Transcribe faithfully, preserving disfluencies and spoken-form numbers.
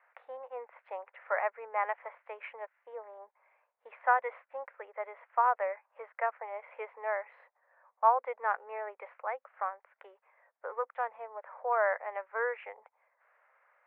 keen instinct for every manifestation of feeling, he saw distinctly that his father, his governess, his nurse, all did not merely dislike Vronsky, but looked on him with horror and aversion.